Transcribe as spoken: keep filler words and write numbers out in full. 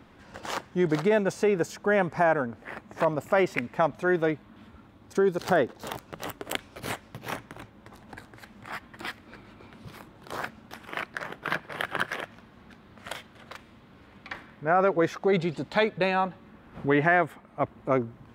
you begin to see the scrim pattern from the facing come through the, through the tape. Now that we squeegeed the tape down, we have a, a